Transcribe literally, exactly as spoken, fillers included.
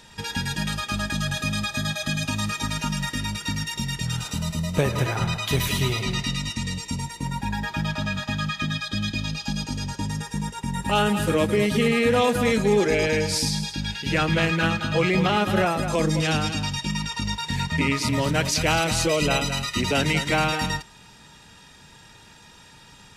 Πέτρα και ευχή. Άνθρωποι γύρω φιγούρες, για μένα όλοι μαύρα κορμιά, της μοναξιάς όλα ιδανικά.